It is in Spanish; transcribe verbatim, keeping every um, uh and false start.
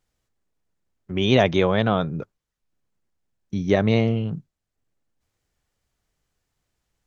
Mira, qué bueno. Y ya me...